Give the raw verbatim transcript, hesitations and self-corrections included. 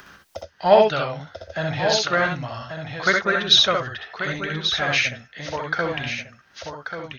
Aldo and his grandma quickly discovered great new passion for coding. For coding.